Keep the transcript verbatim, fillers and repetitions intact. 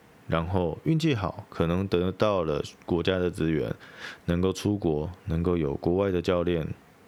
然后运气好，可能得到了国家的资源，能够出国，能够有国外的教练